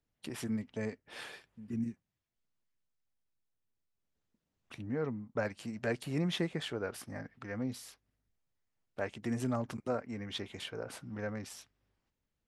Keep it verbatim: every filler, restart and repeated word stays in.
Kesinlikle yeni, bilmiyorum, belki belki yeni bir şey keşfedersin, yani bilemeyiz. Belki denizin altında yeni bir şey keşfedersin, bilemeyiz.